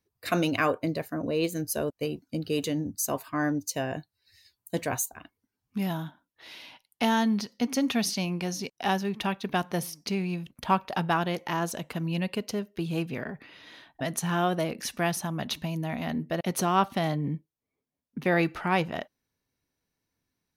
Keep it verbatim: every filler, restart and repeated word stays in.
coming out in different ways. And so they engage in self-harm to address that. Yeah. And it's interesting because as we've talked about this too, you've talked about it as a communicative behavior. It's how they express how much pain they're in, but it's often very private.